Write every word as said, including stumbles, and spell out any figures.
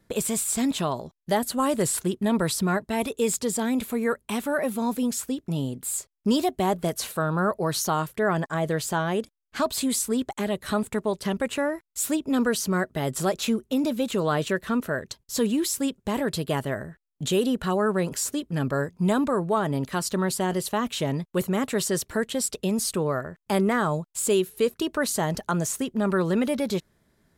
is essential. That's why the Sleep Number Smart Bed is designed for your ever-evolving sleep needs. Need a bed that's firmer or softer on either side? Helps you sleep at a comfortable temperature? Sleep Number Smart Beds let you individualize your comfort, so you sleep better together. J D Power ranks Sleep Number number one in customer satisfaction with mattresses purchased in-store. And now, save fifty percent on the Sleep Number Limited Edition.